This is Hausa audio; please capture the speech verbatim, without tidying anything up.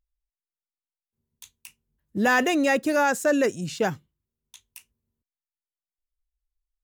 Ladan ya kira sallar isha.